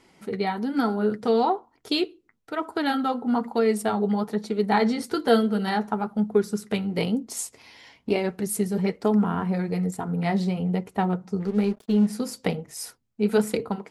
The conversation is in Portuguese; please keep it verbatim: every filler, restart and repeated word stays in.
Feriado não, eu tô aqui procurando alguma coisa, alguma outra atividade e estudando, né? Eu tava com cursos pendentes e aí eu preciso retomar, reorganizar minha agenda, que tava tudo meio que em suspenso. E você, como que